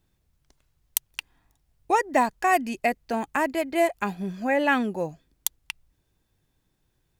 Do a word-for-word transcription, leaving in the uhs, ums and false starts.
Woda kaɖi etɔ̃ aɖe ɖe ahuhɔ̃e la ŋgɔ.